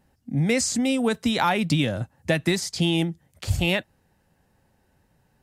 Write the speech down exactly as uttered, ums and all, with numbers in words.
Miss me with the idea that this team can't